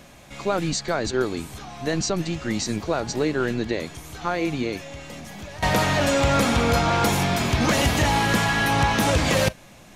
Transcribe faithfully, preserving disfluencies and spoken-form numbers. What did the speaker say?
Cloudy skies early, then some decrease in clouds later in the day, high eighty-eight.